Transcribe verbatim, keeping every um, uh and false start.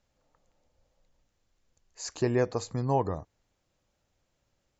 скелет осьминога